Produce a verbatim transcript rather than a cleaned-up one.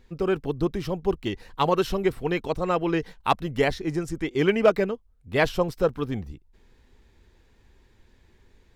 স্থানান্তরের পদ্ধতি সম্পর্কে আমাদের সঙ্গে ফোনে কথা না বলে আপনি গ্যাস এজেন্সিতে এলেনই বা কেন? গ্যাস সংস্থার প্রতিনিধি